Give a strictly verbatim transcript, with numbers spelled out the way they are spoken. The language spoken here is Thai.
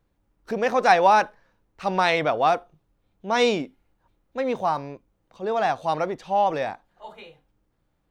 คือไม่เข้าใจว่าทำไมแบบว่าไม่ไม่มีความเขาเรียกว่าอะไรความรับผิดชอบเลยอะโอเค